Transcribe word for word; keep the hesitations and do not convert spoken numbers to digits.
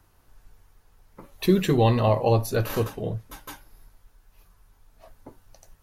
Two to one are odds at football.